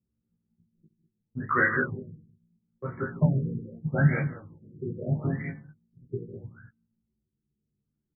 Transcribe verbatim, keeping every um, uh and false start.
McGregor. What's the call?